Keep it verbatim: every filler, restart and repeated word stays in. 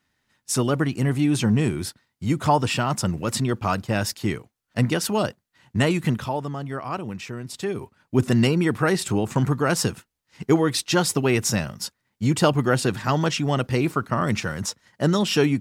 Celebrity interviews or news, you call the shots on what's in your podcast queue. And guess what? Now you can call them on your auto insurance too with the Name Your Price tool from Progressive. It works just the way it sounds. You tell Progressive how much you want to pay for car insurance, and they'll show you